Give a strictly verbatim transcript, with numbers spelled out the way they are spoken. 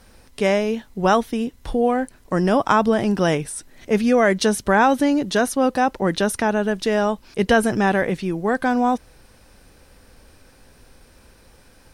Gay, wealthy, poor, or no habla inglés. If you are just browsing, just woke up, or just got out of jail, it doesn't matter if you work on Wall Street